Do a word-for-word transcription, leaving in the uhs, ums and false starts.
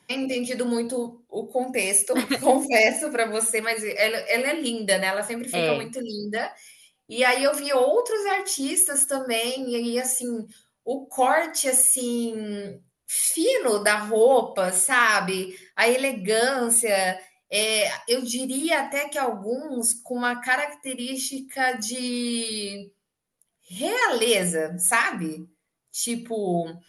Entendido muito o contexto, confesso para você, mas ela ela é linda, né, ela sempre fica É. muito linda. E aí eu vi outros artistas também, e aí, assim, o corte, assim, fino da roupa, sabe, a elegância, eh, eu diria até que alguns com uma característica de realeza, sabe. Tipo